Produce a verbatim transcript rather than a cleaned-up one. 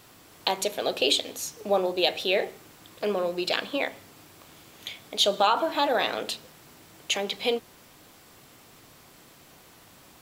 at different locations. One will be up here, and one will be down here. And she'll bob her head around, trying to pin